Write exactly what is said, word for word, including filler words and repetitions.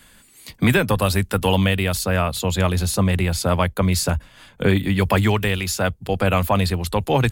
Miten tota sitten tuolla mediassa ja sosiaalisessa mediassa ja vaikka missä, jopa Jodelissa ja Popedan fanisivustolla pohdit,